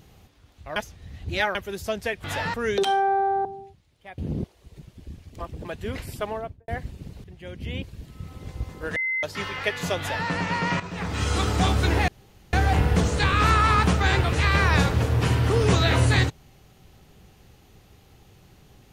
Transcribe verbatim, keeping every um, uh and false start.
All right. Yeah, time for the sunset cruise. Captain my Dukes somewhere up there. Captain Joe G. We're gonna see if we can catch the sunset.